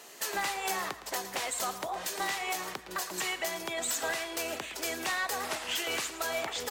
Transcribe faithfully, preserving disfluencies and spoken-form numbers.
Такая свободная, от тебя не звони, не надо, жизнь моя, что